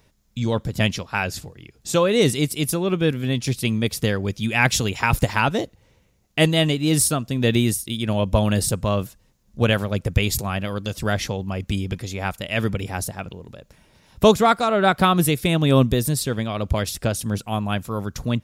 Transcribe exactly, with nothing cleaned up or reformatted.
your potential has for you. So it is. It's it's a little bit of an interesting mix there with you actually have to have it, and then it is something that is, you know, a bonus above whatever like the baseline or the threshold might be, because you have to, everybody has to have it a little bit. Folks, rock auto dot com is a family-owned business serving auto parts to customers online for over twenty